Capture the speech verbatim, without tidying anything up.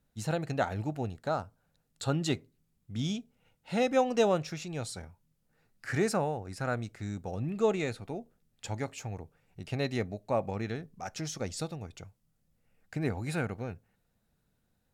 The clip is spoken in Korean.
이 사람이 근데 알고 보니까 전직 미 해병대원 출신이었어요. 그래서 이 사람이 그 먼 거리에서도 저격총으로 이 케네디의 목과 머리를 맞출 수가 있었던 거였죠. 근데 여기서 여러분